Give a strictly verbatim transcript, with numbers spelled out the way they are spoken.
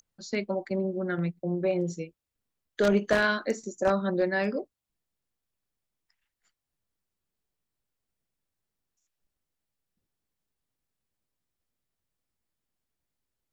no sé, como que ninguna me convence. ¿Tú ahorita estás trabajando en algo?